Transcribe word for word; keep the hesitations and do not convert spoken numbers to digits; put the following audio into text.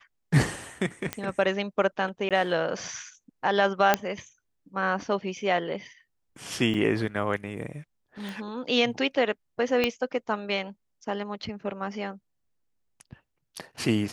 Sí me parece importante ir a los, a las bases más oficiales. Sí, es una buena idea. Ujú. Y en Twitter, pues he visto que también sale mucha información. Sí,